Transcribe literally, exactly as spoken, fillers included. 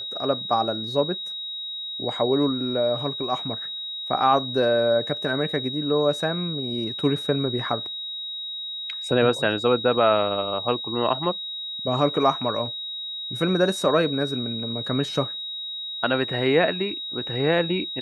اتقلب على الضابط وحوله الهالك الأحمر. فقعد آه، كابتن أمريكا الجديد اللي هو سام ي- طول الفيلم بيحاربه. ثانية بس، يعني الظابط ده بقى هالك لونه احمر؟ بقى هالك الأحمر اه. الفيلم ده لسه قريب نازل من ما كملش شهر. انا بتهيألي بتهيألي